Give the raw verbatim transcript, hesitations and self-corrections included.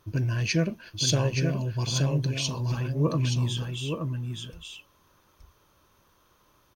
Benàger salva el barranc del Salt d'Aigua a Manises.